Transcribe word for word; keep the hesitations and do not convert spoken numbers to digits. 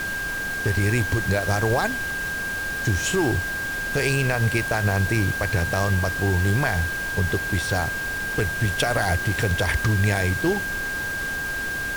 Jadi ribut nggak karuan. Justru keinginan kita nanti pada tahun empat puluh lima untuk bisa berbicara di kancah dunia itu